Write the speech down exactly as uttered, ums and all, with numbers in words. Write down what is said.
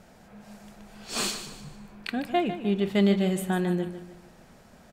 Okay, you defended his son in the